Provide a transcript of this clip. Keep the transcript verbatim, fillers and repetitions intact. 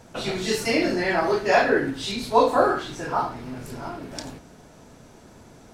She was just standing there, and I looked at her, and she spoke first. She said, hi. And I said, hi.